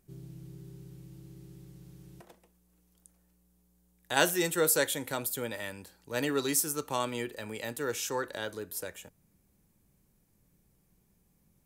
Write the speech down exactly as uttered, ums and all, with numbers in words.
As the intro section comes to an end, Lenny releases the palm mute and we enter a short ad-lib section.